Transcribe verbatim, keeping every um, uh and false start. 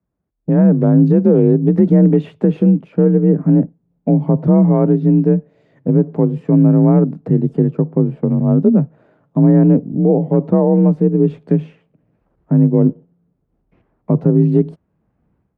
Yani bence de öyle. Bir de yani Beşiktaş'ın şöyle bir hani o hata haricinde evet pozisyonları vardı. Tehlikeli çok pozisyonu vardı da. Ama yani bu hata olmasaydı Beşiktaş hani gol atabilecek